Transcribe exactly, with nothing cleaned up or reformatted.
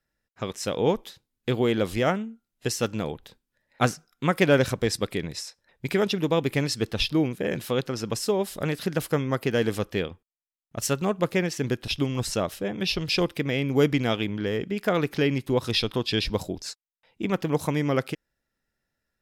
הרצאות, אירועי לוויין וסדנאות. אז מה כדאי לחפש בכנס? מכיוון שמדובר בכנס בתשלום, ונפרט על זה בסוף, אני אתחיל דווקא ממה כדאי לוותר. הסדנאות בכנס הן בתשלום נוסף, הן משמשות כמעין וובינרים, בעיקר לכלי ניתוח רשתות שיש בחוץ. אם אתם לוחמים על הכנס,